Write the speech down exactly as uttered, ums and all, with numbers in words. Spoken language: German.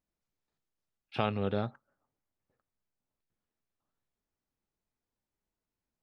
Schon, oder?